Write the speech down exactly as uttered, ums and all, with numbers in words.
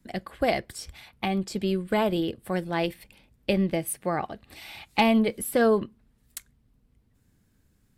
equipped and to be ready for life in this world. And so